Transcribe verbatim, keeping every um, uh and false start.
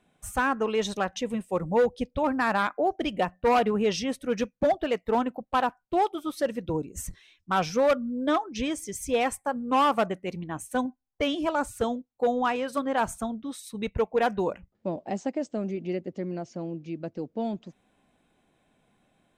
O Legislativo informou que tornará obrigatório o registro de ponto eletrônico para todos os servidores. Major não disse se esta nova determinação tem relação com a exoneração do subprocurador. Bom, essa questão de, de determinação de bater o ponto